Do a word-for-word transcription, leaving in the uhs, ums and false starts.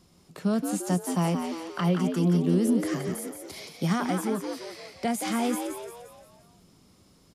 kürzester Zeit all die Dinge lösen kannst. Ja, also das heißt,